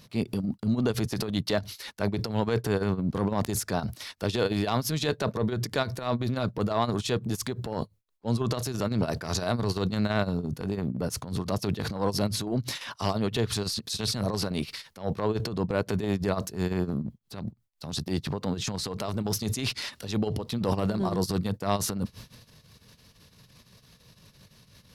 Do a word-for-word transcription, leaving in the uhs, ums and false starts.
imunodeficitu dítě, tak by to mohlo být problematické. Takže já myslím, že ta probiotika, která by měla podávat určitě vždycky po konzultaci s daným lékařem, rozhodně ne tedy bez konzultace u těch novorozenců, a hlavně u těch předčasně narozených. Tam opravdu je to dobré tedy dělat třeba samozřejmě ty děti potom většinou jsou v nemocnicích, takže budou pod tím dohledem hmm. a rozhodně ta se ne,